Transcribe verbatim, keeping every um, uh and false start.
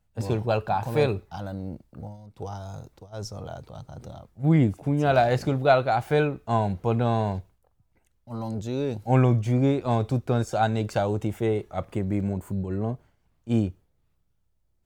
Est-ce que le pral café Alan bon trois trois ans là, trois quatre ans. Oui, kounya là, est-ce que le pral café um, pendant en longue durée. En longue durée en tout temps ça année que ça a été fait après kembe monde football là et